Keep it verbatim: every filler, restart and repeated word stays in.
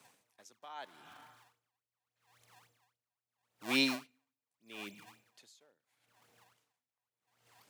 as a body, we need to serve.